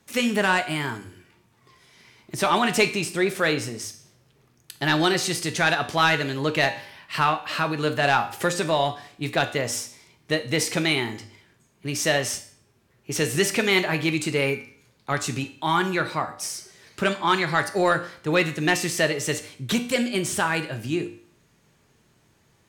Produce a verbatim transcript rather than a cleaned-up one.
thing that I am. And so I want to take these three phrases, and I want us just to try to apply them and look at how, how we live that out. First of all, you've got this, the, this command. And he says, he says, this command I give you today are to be on your hearts. Put them on your hearts. Or the way that the Message said it, it says, get them inside of you.